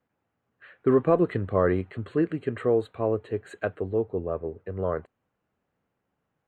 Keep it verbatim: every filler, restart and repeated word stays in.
The Republican Party completely controls politics at the local level in Lawrence.